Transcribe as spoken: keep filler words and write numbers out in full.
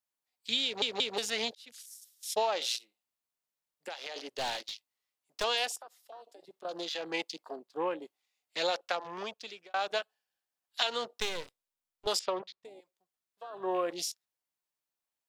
E mas a gente foge da realidade. Então, essa falta de planejamento e controle, ela está muito ligada a não ter noção de tempo, valores,